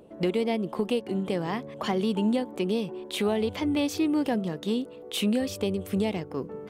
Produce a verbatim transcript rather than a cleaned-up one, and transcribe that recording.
노련한 고객 응대와 관리 능력 등의 주얼리 판매 실무 경력이 중요시되는 분야라고